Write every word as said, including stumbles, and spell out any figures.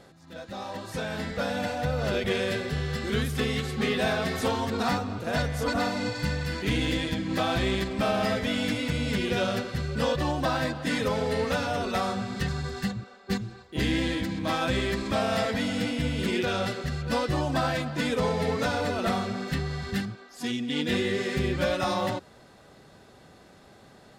Der Tausendberge, grüß dich mit Herz und Hand, Herz und Hand, immer, immer wieder, nur du mein Tiroler Land. Immer, immer wieder, nur du mein Tiroler Land, ziehen die Nebel auf.